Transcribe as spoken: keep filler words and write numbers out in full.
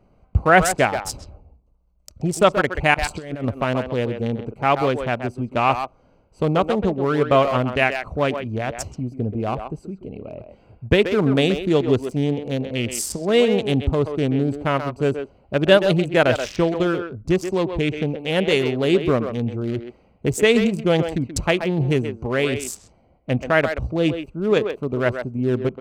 Prescott. He suffered a calf strain on the final play of the game, but the Cowboys have this week off, so nothing to worry about on Dak quite yet. He was going to be off this week anyway. Baker Mayfield was seen in a sling in post-game news conferences. Evidently, he's got a shoulder dislocation and a labrum injury. They say he's going to tighten his brace and try to play through it for the rest of the year, but